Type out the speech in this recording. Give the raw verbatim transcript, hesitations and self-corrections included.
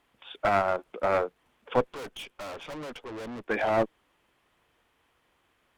uh, uh, footbridge, uh, similar to the one that they have